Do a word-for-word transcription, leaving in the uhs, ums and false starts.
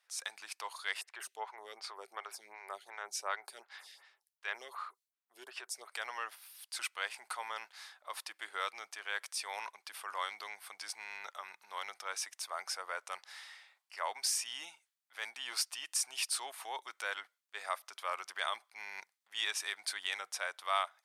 ist endlich doch Recht gesprochen worden, soweit man das im Nachhinein sagen kann. Dennoch würde ich jetzt noch gerne mal f- zu sprechen kommen auf die Behörden und die Reaktion und die Verleumdung von diesen ähm, neununddreißig Zwangsarbeitern. Glauben Sie, wenn die Justiz nicht so vorurteilbehaftet war oder die Beamten, wie es eben zu jener Zeit war,